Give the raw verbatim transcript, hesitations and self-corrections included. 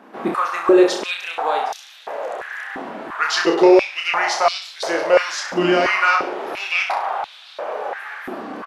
because they will exploit it wide. Reaching the call with the restart. This is Mills, Muliaina,